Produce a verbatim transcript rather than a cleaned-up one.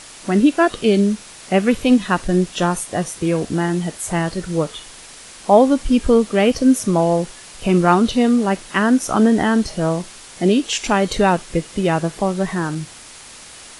When he got in, everything happened just as the old man had said it would. All the people, great and small, came round him like ants on an ant-hill, and each tried to outbid the other for the ham.